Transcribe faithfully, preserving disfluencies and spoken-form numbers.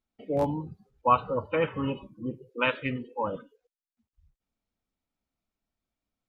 Rome was a favorite with Latin poets.